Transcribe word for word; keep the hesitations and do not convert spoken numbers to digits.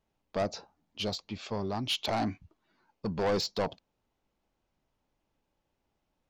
But just before lunchtime, a boy stopped